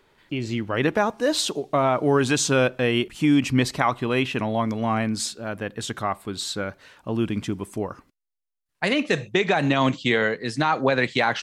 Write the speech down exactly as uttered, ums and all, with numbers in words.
Is he right about this, or, uh, or is this a, a huge miscalculation along the lines uh, that Isikoff was uh, alluding to before? I think the big unknown here is not whether he actually